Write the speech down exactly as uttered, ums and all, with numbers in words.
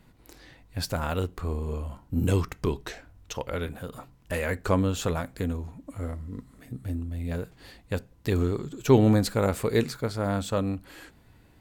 Jeg startede på Notebook, tror jeg den hedder. Jeg er ikke kommet så langt endnu, men, men jeg, jeg, det er jo to unge mennesker, der forelsker sig sådan